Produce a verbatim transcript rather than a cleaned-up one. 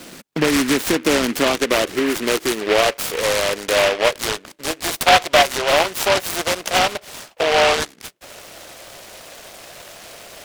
Well, you just sit there and talk about who's making what and uh, what you're... You just talk about your own sources of income, or